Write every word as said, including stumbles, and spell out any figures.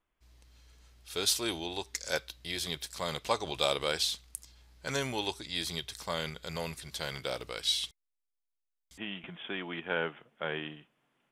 Firstly, we'll look at using it to clone a pluggable database, and then we'll look at using it to clone a non-container database. Here you can see we have a